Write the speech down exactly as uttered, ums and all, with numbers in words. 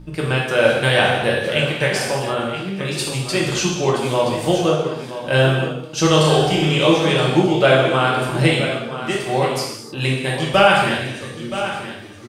met uh, nou ja, de, de enkeltekst van, uh, van iets van die twintig zoekwoorden die we hadden gevonden. Um, zodat we op die manier ook weer aan Google duidelijk maken van hé, hey, dit woord linkt naar die pagina.